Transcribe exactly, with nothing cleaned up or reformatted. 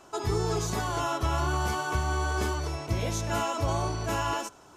Duša má, dneška